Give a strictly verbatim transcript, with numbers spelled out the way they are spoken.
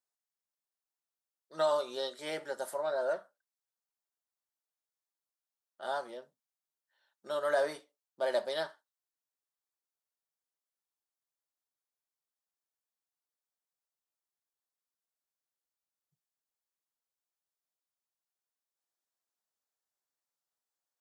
No, ¿y en qué plataforma la ver? Ah, bien. No, no la vi. ¿Vale la pena?